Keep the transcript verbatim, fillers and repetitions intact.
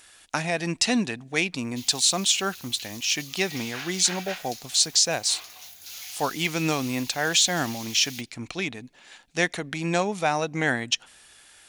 I had intended waiting until some circumstance should give me a reasonable hope of success, for even though the entire ceremony should be completed, there could be no valid marriage